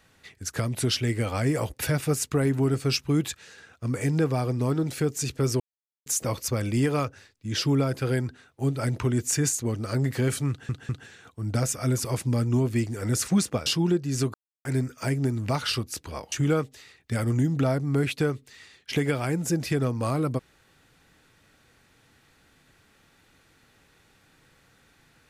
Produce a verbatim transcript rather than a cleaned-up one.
Es kam zur Schlägerei, auch Pfefferspray wurde versprüht. Am Ende waren neunundvierzig Personen verletzt, auch zwei Lehrer, die Schulleiterin und ein Polizist wurden angegriffen. Und das alles offenbar nur wegen eines Fußballs. Schule, die sogar einen eigenen Wachschutz braucht. Schüler, der anonym bleiben möchte. Schlägereien sind hier normal, aber